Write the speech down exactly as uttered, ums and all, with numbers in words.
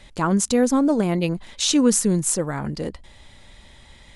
Downstairs on the landing, she was soon surrounded.